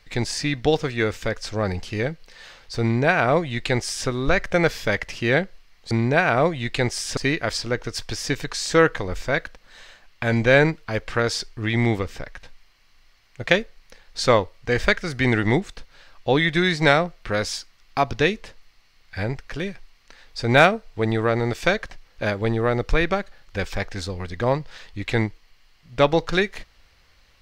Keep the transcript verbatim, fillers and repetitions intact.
You can see both of your effects running here. So now you can select an effect here. So now you can see I've selected specific circle effect, and then I press remove effect. Okay, so the effect has been removed. All you do is now press update and clear. So now when you run an effect, uh, when you run a playback, the effect is already gone. You can double click